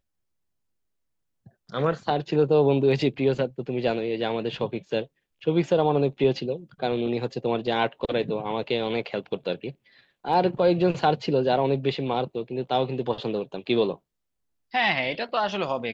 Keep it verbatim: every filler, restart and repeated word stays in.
আমার স্যার ছিল তো বন্ধু, হয়েছে প্রিয় স্যার তো তুমি জানোই, এই যে আমাদের শফিক স্যার। শফিক স্যার আমার অনেক প্রিয় ছিল, কারণ উনি হচ্ছে তোমার যে আর্ট করাইতো আমাকে অনেক হেল্প করতো আর কি। আর কয়েকজন স্যার ছিল যারা অনেক বেশি মারতো, কিন্তু তাও কিন্তু পছন্দ করতাম, কি বলো? হ্যাঁ হ্যাঁ, এটা তো আসলে হবে।